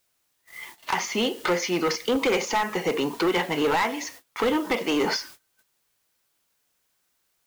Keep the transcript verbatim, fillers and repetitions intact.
Así, residuos interesantes de pinturas medievales fueron perdidos.